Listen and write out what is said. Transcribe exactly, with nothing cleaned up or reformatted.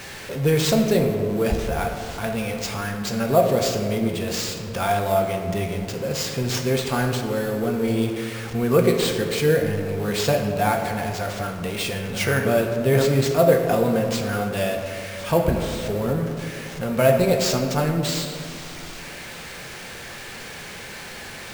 There's something with that, I think, at times, and I'd love for us to maybe just dialogue and dig into this, because there's times where when we when we look at Scripture and we're setting that kind of as our foundation, sure. but there's yep. these other elements around that help inform, um, but I think it's sometimes